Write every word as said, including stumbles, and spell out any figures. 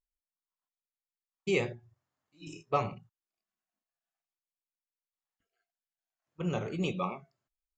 Iya, i- Bang, bener ini Bang.